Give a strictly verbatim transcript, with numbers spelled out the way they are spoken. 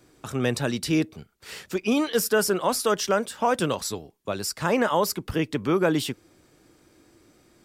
Mentalitäten. Für ihn ist das in Ostdeutschland heute noch so, weil es keine ausgeprägte bürgerliche